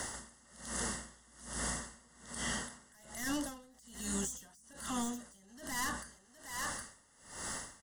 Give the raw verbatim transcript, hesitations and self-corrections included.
I am going to use just the comb in the back, in the back,